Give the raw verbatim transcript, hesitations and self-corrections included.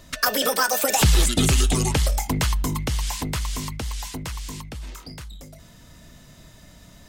I'll weave a wobble for that.